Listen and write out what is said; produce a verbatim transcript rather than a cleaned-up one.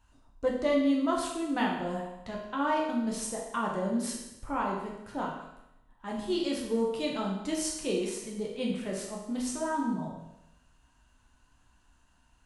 But then you must remember that I am Mister Adams' private clerk, and he is working on this case in the interest of Miss Langmore.